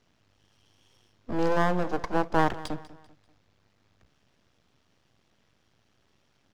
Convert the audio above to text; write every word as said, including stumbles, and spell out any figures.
Милана в аквапарке.